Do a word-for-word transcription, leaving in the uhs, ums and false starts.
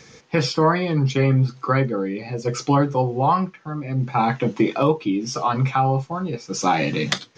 Historian James Gregory has explored the long-term impact of the Okies on California society.